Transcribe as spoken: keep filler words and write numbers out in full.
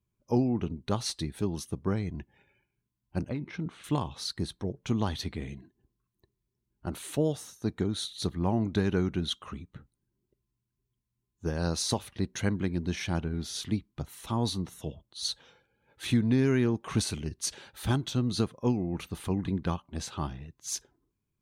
Old and dusty fills the brain. An ancient flask is brought to light again, and forth the ghosts of long-dead odours creep. There, softly trembling in the shadows, sleep a thousand thoughts, funereal chrysalids, phantoms of old the folding darkness hides.